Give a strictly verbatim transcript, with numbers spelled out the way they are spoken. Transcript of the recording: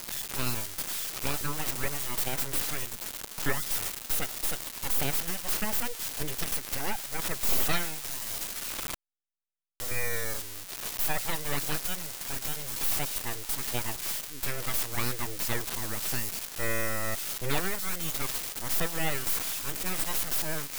Um, don't know what really my favorite friend wants to, to, to fascinate this person, and you get to do it, that's a very um, so it can be like, that didn't, that didn't fit them to kind of do this random joke, I would say. Uh, you know, really, also was, I think this is a